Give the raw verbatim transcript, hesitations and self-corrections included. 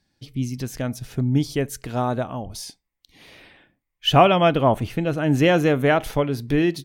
Wie sieht das Ganze für mich jetzt gerade aus? Schau da mal drauf. Ich finde das ein sehr, sehr wertvolles Bild.